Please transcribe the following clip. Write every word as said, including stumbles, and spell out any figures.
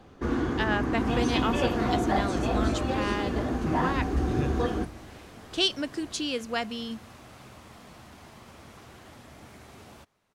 Uh, Beth Bennett, also from S N L, is Launchpad Quack. Kate Micucci is Webby.